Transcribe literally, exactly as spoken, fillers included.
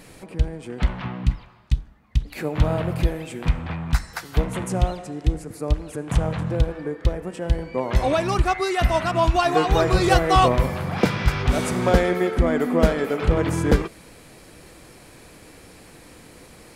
ไม่เคยหยุดเข้ามาไม่เคยหยุดบนเส้นทางที่ดูสับสนเส้นทางที่เดินลึกไปเพราะใจบอกเอาไว้รุ่นครับมืออย่าตกครับผมไว้ว่ามืออย่าตกแล้วทำไมไม่ใครต่อใครต้องคอยที่ซึ้ง